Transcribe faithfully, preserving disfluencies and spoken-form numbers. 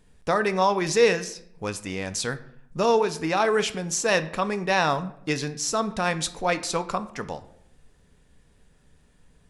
"Starting always is," was the answer, though, as the Irishman said, coming down isn't sometimes quite so comfortable.